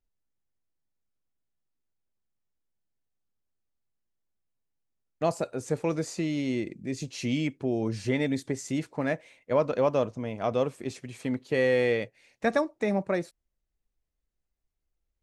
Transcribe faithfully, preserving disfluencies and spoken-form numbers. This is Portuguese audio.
Nossa, você falou desse, desse tipo, gênero específico, né? Eu adoro, eu adoro também. Eu adoro esse tipo de filme que é. Tem até um termo pra isso.